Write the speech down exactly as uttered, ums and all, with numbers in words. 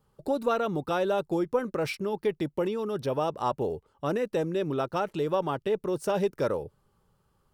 લોકો દ્વારા મુકાયેલા કોઈપણ પ્રશ્નો કે ટિપ્પણીઓનો જવાબ આપો અને તેમને મુલાકાત લેવા માટે પ્રોત્સાહિત કરો.